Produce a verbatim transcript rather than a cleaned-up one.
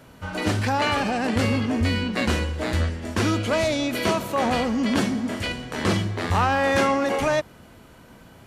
Kind who play for fun. I